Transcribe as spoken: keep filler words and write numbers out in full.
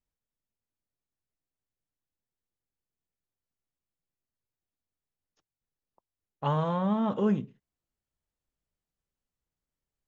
อ๋อเอ้ย